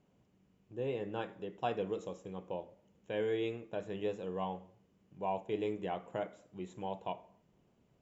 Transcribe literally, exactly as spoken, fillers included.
day and night they ply the roads of Singapore ferrying passengers around while filling their cabs with small talk